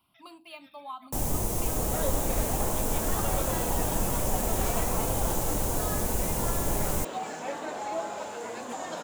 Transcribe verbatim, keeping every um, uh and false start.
มึงเตรียมตัวมึง